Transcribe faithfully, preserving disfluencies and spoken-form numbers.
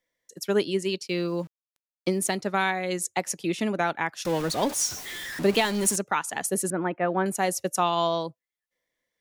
It's really easy to incentivize execution without actual results. But again, this is a process. This isn't like a one size fits all